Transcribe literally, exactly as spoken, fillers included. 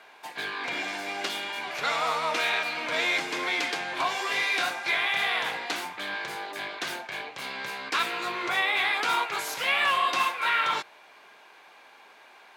Come and make me holy again. I'm the man on the silver mountain.